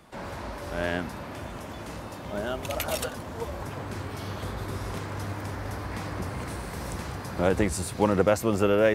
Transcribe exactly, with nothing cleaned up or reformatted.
Um, I am gonna have it. I think it's one of the best ones of the day.